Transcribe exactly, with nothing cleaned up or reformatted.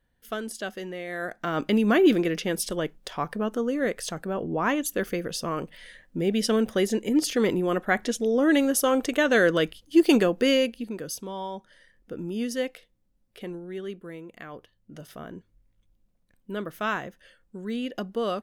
fun stuff in there. Um, and you might even get a chance to like talk about the lyrics, talk about why it's their favorite song. Maybe someone plays an instrument and you want to practice learning the song together. Like you can go big, you can go small, but music can really bring out the fun. Number five, read a book